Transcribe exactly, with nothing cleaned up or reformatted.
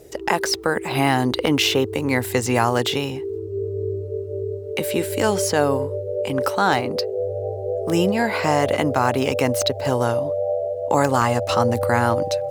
expert hand in shaping your physiology. If you feel so inclined, lean your head and body against a pillow or lie upon the ground.